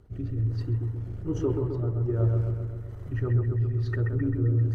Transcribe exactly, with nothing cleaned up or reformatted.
Sì, sì, non so cosa abbia, diciamo, capisca capito